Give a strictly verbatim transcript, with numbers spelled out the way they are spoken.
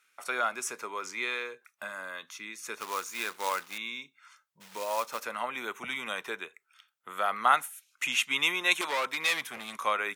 هفته آینده سه تا بازی چیز سه تا بازی واردی با تاتنهام، لیورپول و یونایتده و من پیش بینیم اینه که واردی نمیتونه این کارایی